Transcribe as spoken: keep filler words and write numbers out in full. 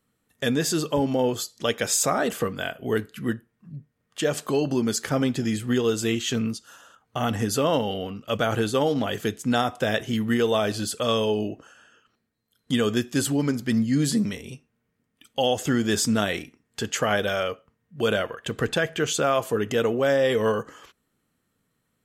And this is almost like aside from that, where, where Jeff Goldblum is coming to these realizations on his own about his own life. It's not that he realizes, oh, you know, that this woman's been using me all through this night to try to whatever, to protect herself or to get away, or